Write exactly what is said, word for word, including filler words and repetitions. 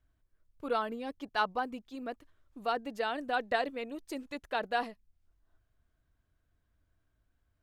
ਪੁਰਾਣੀਆਂ ਕਿਤਾਬਾਂ ਦੀ ਕੀਮਤ ਵਧ ਜਾਣ ਦਾ ਡਰ ਮੈਨੂੰ ਚਿੰਤਤ ਕਰਦਾ ਹੈ।